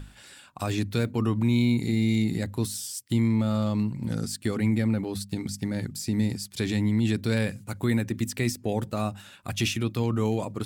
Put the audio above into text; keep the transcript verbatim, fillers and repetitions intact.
A že to je podobný i jako s tím s curingem nebo s, tím, s těmi psími spřeženími, že to je takový netypický sport a, a Češi do toho jdou a prostě